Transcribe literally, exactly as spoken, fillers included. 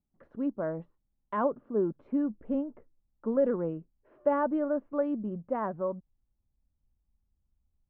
sweepers, out flew two pink, glittery, fabulously bedazzled